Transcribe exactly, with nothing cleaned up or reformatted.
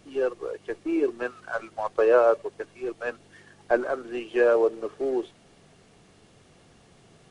كثير كثير من المعطيات وكثير من الأمزجة والنفوس